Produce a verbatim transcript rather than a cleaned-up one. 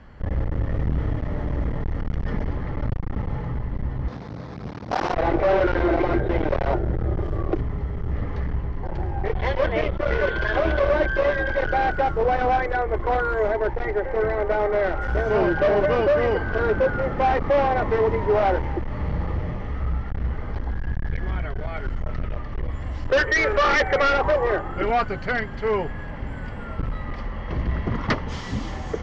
Up the way line down the corner, we'll have our tanker sit around down there. Go, go, go, go. thirteen five four on up there, we'll need your water. They want our water pumping up here. thirteen five, come on up in here. They want the tank too.